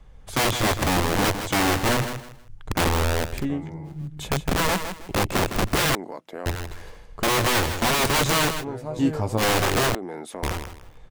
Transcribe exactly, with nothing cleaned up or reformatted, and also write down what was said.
사실 그 원칙은 그런 필체가 이렇게 바뀌는 것 같아요. 그래서 저는 사실 이 가사를 들으면서